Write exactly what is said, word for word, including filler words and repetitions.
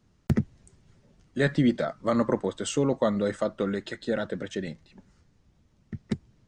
Le attività vanno proposte solo quando hai fatto le chiacchierate precedenti.